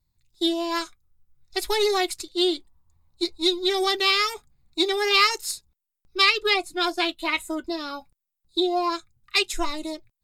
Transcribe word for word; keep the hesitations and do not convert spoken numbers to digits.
Yeah, that's what he likes to eat. You, you, you know what now? You know what else? My breath smells like cat food now. Yeah, I tried it.